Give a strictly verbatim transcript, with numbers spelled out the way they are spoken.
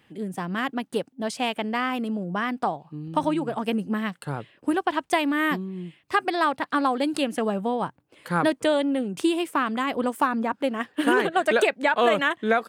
อื่นสามารถมาเก็บแล้วแชร์กันได้ในหมู่บ้านต่อเพราะเขาอยู่กันออร์แกนิกมากหุยเราประทับใจมากถ้าเป็นเราถ้าเอาเราเล่นเกม Survival อ่ะเราเจอหนึ่งที่ให้ฟาร์มได้โอ้เราฟาร์มยับเลยนะเราจะเก็บยับเลยนะแล้ว